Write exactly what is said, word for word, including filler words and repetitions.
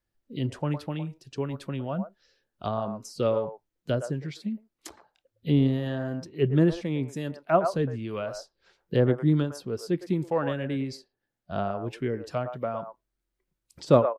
in twenty twenty to twenty twenty-one. Um, so that's interesting. And administering exams outside the U S, they have agreements with sixteen foreign entities, uh, which we already talked about. So